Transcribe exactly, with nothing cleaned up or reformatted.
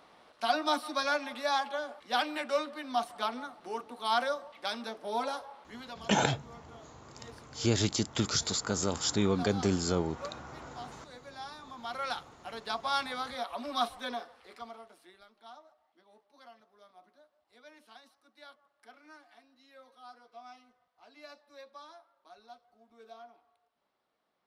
තල්මස්සු බලන්න ගියාට යන්නේ ඩොල්ෆින් මස් ගන්න බෝට්ටුකාරයෝ ගංජ පෝලා විවිධ මස්. Я же тебе только что сказал, что его Гадель зовут. අර ජපානයේ වගේ අමු මස් දෙන එකම රට ශ්‍රී ලංකාව මේක ඔප්පු කරන්න පුළුවන් අපිට. එවැනි සංස්කෘතියක් කරන එන් ජී ඕ කාර්යෝ තමයි අලියත්තු එපා බල්ලක් කූඩුවේ දානවා.